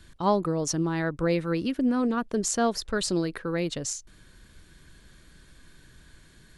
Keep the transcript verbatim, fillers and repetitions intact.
All girls admire bravery even though not themselves personally courageous.